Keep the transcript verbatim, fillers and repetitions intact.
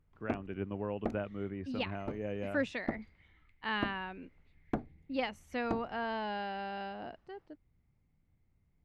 grounded in the world of that movie somehow. Yeah, yeah, yeah. For sure. Um, yes, so, uh, da, da,